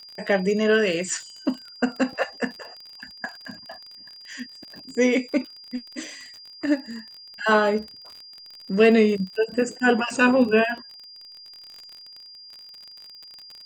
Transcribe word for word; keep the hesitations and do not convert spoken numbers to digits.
Sacar dinero de eso. Sí. Ay, bueno, y entonces, ¿cuál vas a jugar?